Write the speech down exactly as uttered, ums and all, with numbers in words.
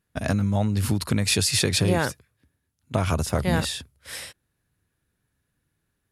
En een man die voelt connectie als die seks heeft. Ja. Daar gaat het vaak ja. mis.